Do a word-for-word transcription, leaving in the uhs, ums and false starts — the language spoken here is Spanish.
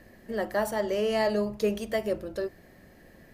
en la casa, léalo. Quién quita que de pronto